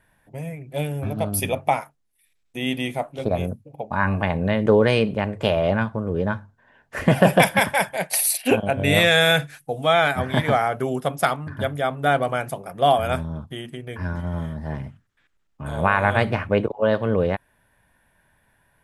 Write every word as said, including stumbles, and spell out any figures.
แม่งเออเแล้วแบบศิลออ ปะดีดีครับเรื่องเขียนนี้ผม วางแผนได้ดูได้ยันแก่เนาะคุณหลุยเนาะ เอ อันนี้อ ผมว่าเอางี้ดีกว่าดูซ้ำๆย้ำๆได้ประมาณสองสามรอบอ่านะทีทีหนึ่งอ่าใช่อ่าเอ่ว่าแล้วก็ออยากไปดูเลยคุณหลุยอะ